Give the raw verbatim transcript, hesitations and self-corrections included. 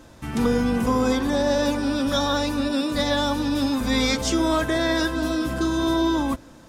Mừng vui lên anh em vì Chúa đến cứu.